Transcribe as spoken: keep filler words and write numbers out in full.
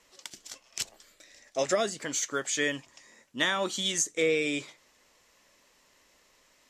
Eldrazi Conscription. Now he's a